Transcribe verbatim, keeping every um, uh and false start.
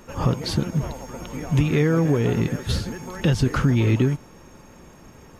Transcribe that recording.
Hudson. The airwaves, as a creative